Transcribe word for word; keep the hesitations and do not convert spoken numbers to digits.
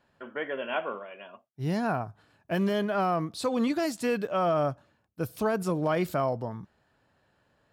They're bigger than ever right now. Yeah. And then, um, so when you guys did uh, the Threads of Life album,